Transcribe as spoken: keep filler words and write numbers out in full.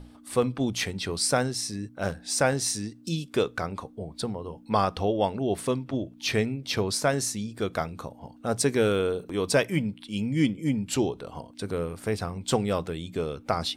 分布全球三十呃三十一个港口哦，这么多码头网络分布全球三十一个港口、哦、那这个有在运营运运作的、哦、这个非常重要的一个大型